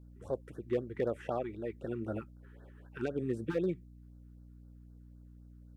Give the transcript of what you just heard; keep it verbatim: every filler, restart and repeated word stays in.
خط في الجنب كده في شعري، لا الكلام ده لا. انا بالنسبه لي